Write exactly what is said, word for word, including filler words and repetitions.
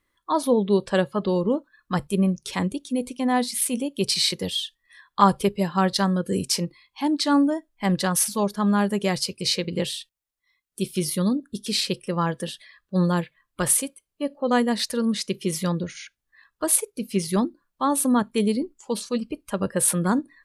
Az olduğu tarafa doğru maddenin kendi kinetik enerjisiyle geçişidir. A T P harcanmadığı için hem canlı hem cansız ortamlarda gerçekleşebilir. Difüzyonun iki şekli vardır. Bunlar basit ve kolaylaştırılmış difüzyondur. Basit difüzyon, bazı maddelerin fosfolipid tabakasından